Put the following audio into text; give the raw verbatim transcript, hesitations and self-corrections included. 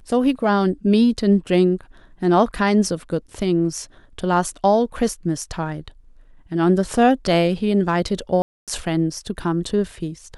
So he ground meat and drink and all kinds of good things to last all Christmas tide. And on the third day he invited all his friends to come to the feast.